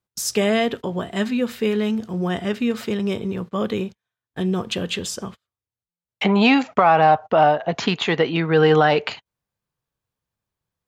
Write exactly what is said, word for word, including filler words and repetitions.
scared or whatever you're feeling and wherever you're feeling it in your body, and not judge yourself. And you've brought up uh, a teacher that you really like.